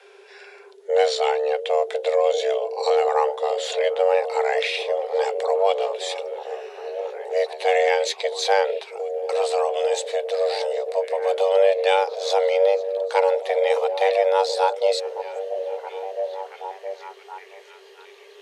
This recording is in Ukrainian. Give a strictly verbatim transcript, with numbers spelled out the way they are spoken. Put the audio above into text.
Не зайнято підрозділу, але в рамках розслідувань арештів не проводилося. Вікторіанський центр, розроблений співдружньою по побудованій для заміни карантинних готелів на здатність